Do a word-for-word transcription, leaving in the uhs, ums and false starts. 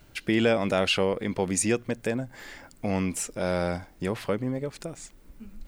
spielen und auch schon improvisiert mit denen. Und äh, ja, freue mich mega auf das.